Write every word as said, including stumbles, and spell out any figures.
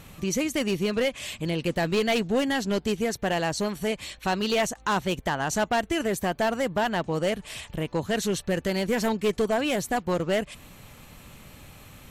veintiséis de diciembre, en el que también hay buenas noticias para las once familias afectadas. A partir de esta tarde van a poder recoger sus pertenencias, aunque todavía está por ver